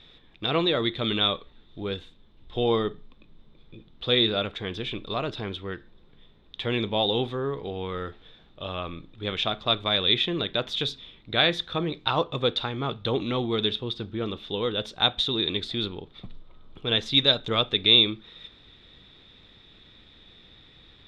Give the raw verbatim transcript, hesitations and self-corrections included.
not only are we coming out with poor plays out of transition, a lot of times we're turning the ball over, or um, we have a shot clock violation. Like, that's just guys coming out of a timeout don't know where they're supposed to be on the floor. That's absolutely inexcusable. When I see that throughout the game,